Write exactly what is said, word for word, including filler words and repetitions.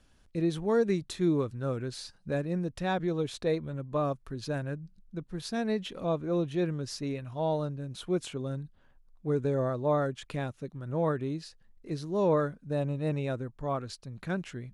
It is worthy, too, of notice that in the tabular statement above presented, the percentage of illegitimacy in Holland and Switzerland, where there are large Catholic minorities, is lower than in any other Protestant country.